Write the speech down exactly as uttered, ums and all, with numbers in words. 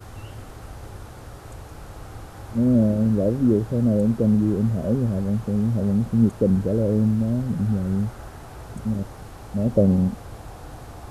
Em gửi ví dụ sau này em cần gì em hỏi thì họ vẫn sẽ họ vẫn sẽ nhiệt tình trả lời em. Nó như vậy. Nó cần